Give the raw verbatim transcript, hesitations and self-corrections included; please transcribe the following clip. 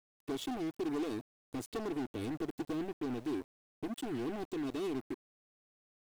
Special ஆஃபர்களை கஸ்டமர்கள் பயன்படுத்திக்காம போனது கொஞ்சம் ஏமாத்தமா தான் இருக்கு.